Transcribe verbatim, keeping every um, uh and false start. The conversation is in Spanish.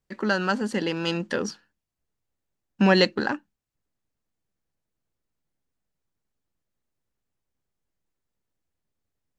Moléculas, masas, elementos. Molécula.